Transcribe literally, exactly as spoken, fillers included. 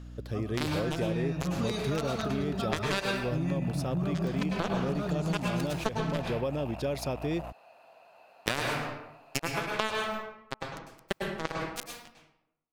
થઈ રહી હોય ત્યારે મધ્યરાત્રિએ જાહેર પરિવહનમાં મુસાફરી કરી અમેરિકાના નાના શહેરમાં જવાના વિચાર સાથે